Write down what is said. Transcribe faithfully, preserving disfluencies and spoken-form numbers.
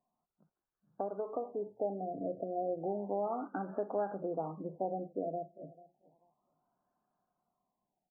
Orduko sistemen eta egungoa antzekoak dira, diferentziaratuz.